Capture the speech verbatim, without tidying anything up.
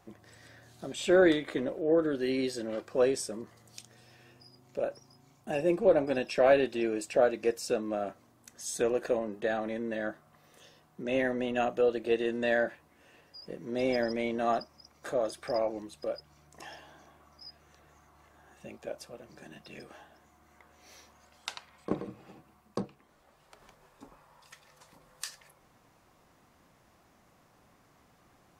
I'm sure you can order these and replace them, but I think what I'm going to try to do is try to get some uh, silicone down in there. May or may not be able to get in there. It may or may not cause problems, but I think that's what I'm going to do.